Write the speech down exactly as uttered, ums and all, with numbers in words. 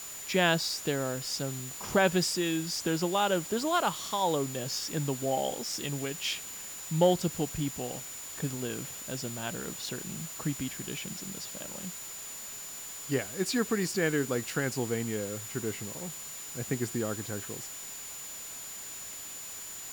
Jess. There are some crevices. There's a lot of there's a lot of hollowness in the walls in which multiple people could live as a matter of certain creepy traditions in this family. Yeah, it's your pretty standard, like, Transylvania traditional, I think, is the architectural.